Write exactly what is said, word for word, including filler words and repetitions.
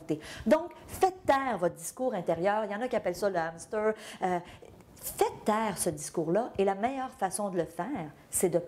Donc, faites taire votre discours intérieur. Il y en a qui appellent ça le hamster. Euh, faites taire ce discours-là et la meilleure façon de le faire, c'est de